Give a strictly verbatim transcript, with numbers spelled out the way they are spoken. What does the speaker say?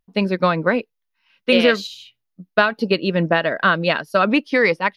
things are going great. Things Ish. are about to get even better. Um, yeah. So I'd be curious. Actually,